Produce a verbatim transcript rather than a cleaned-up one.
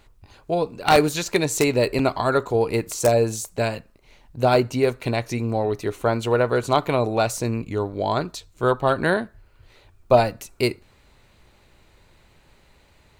Well, I was just going to say that in the article, it says that the idea of connecting more with your friends or whatever, it's not going to lessen your want for a partner, but it